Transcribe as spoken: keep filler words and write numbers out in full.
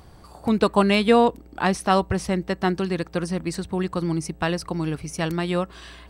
Junto con ello ha estado presente tanto el director de Servicios Públicos Municipales como el oficial mayor,